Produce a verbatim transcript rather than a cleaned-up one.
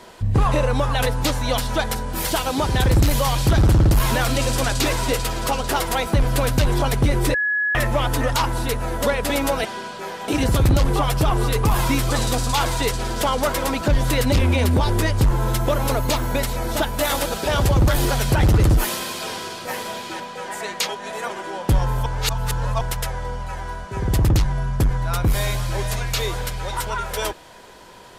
Hit him up, now this pussy on stretch. Shot him up, now this nigga on stretch. Now niggas on that bitch shit. Callin' cops, right, same as point fingers tryna get it. Run through the op shit. Red beam on it. Eat it so you know we tryna drop shit. These bitches on some op shit. Tryna work it on me cause you see a nigga getting wop, bitch. But I'm on a block, bitch. Shot down with a pound one rush, got the dice, bitch. Say, open it up, motherfucker. Nah, man, O T B, one twenty film.